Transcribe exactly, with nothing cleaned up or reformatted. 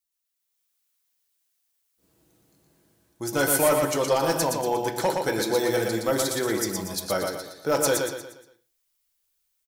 With no fly bridge or dinette on board, the cockpit is where you're going to do most of your eating on this boat, but that's okay.